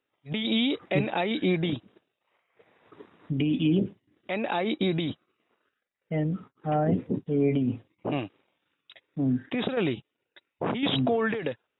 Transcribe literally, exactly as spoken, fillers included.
D E N I E D. D E N I E D. N I E D. Hmm. Hmm. तिसरली, he scolded